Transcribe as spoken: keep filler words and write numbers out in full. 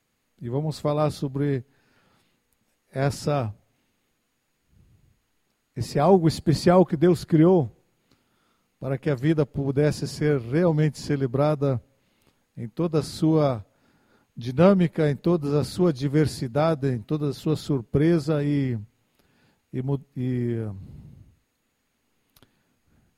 E vamos falar sobre essa, esse algo especial que Deus criou para que a vida pudesse ser realmente celebrada em toda a sua dinâmica, em toda a sua diversidade, em toda a sua surpresa e, e, e